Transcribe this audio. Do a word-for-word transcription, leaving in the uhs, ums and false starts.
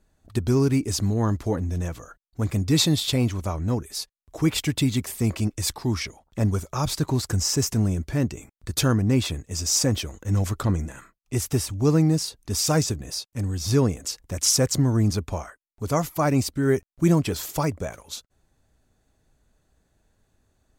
Debility is more important than ever. When conditions change without notice, quick strategic thinking is crucial. And with obstacles consistently impending, determination is essential in overcoming them. It's this willingness, decisiveness, and resilience that sets Marines apart. With our fighting spirit, we don't just fight battles.